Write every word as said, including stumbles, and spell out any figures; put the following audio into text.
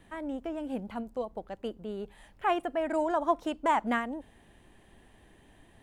อันนี้ก็ยังเห็นทำตัวปกติดีใครจะไปรู้เราว่าเขาคิดแบบนั้น